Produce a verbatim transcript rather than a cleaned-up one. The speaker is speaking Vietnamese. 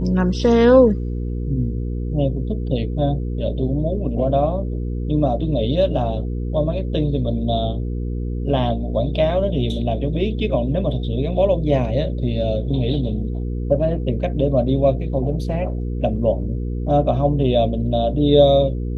Làm sao? Ừ, nghe cũng thích thiệt ha. Giờ tôi cũng muốn mình qua đó, nhưng mà tôi nghĩ á là qua marketing thì mình à, làm quảng cáo đó thì mình làm cho biết, chứ còn nếu mà thật sự gắn bó lâu dài á thì à, tôi nghĩ là mình phải phải tìm cách để mà đi qua cái khâu giám sát, làm luận. À, còn không thì à, mình à, đi à,